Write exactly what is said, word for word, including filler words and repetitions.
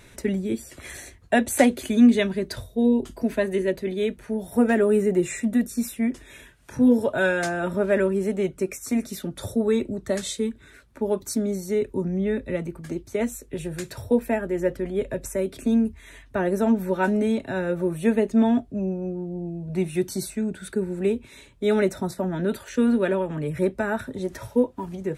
atelier upcycling. J'aimerais trop qu'on fasse des ateliers pour revaloriser des chutes de tissu, pour euh, revaloriser des textiles qui sont troués ou tachés, pour optimiser au mieux la découpe des pièces. Je veux trop faire des ateliers upcycling. Par exemple, vous ramenez euh, vos vieux vêtements ou des vieux tissus ou tout ce que vous voulez et on les transforme en autre chose ou alors on les répare. J'ai trop envie de